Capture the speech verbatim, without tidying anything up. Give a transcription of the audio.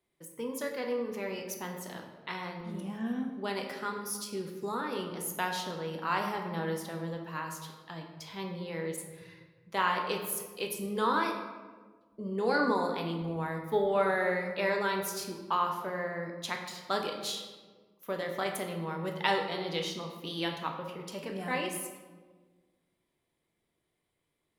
'Cause things are getting very expensive, and Yeah. when it comes to flying especially, I have noticed over the past, like, ten years that it's it's not normal anymore for airlines to offer checked luggage for their flights anymore without an additional fee on top of your ticket Yeah. price.